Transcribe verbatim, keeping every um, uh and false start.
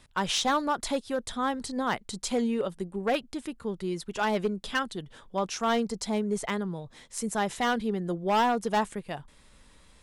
I shall not take your time tonight to tell you of the great difficulties which I have encountered while trying to tame this animal, since I found him in the wilds of Africa.